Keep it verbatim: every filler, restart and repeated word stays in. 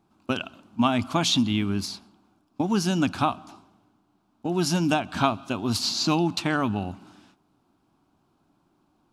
But my question to you is, what was in the cup? What was in that cup that was so terrible